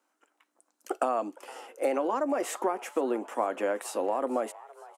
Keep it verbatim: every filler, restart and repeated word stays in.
Um, and a lot of my scratch building projects, a lot of my